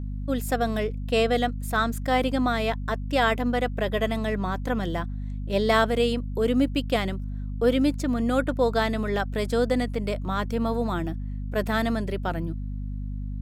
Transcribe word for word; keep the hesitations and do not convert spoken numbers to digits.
ഉത്സവങ്ങൾ കേവലം സാംസ്കാരികമായ അത്യാഡംബര പ്രകടനങ്ങൾ മാത്രമല്ല, എല്ലാവരെയും ഒരുമിപ്പിക്കാനും ഒരുമിച്ച് മുന്നോട്ടു പോകാനുമുള്ള പ്രചോദനത്തിന്റെ മാധ്യമവുമാണ്, പ്രധാനമന്ത്രി പറഞ്ഞു.